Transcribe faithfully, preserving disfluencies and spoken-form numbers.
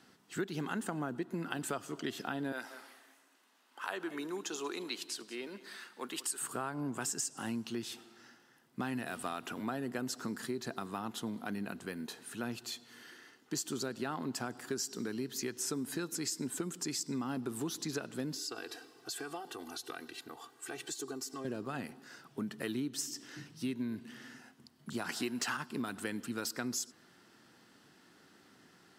Ich würde dich am Anfang mal bitten, einfach wirklich eine halbe Minute so in dich zu gehen und dich zu fragen, was ist eigentlich meine Erwartung, meine ganz konkrete Erwartung an den Advent? Vielleicht bist du seit Jahr und Tag Christ und erlebst jetzt zum vierzigsten, fünfzigsten Mal bewusst diese Adventszeit. Was für Erwartungen hast du eigentlich noch? Vielleicht bist du ganz neu dabei und erlebst jeden, ja, jeden Tag im Advent wie was ganz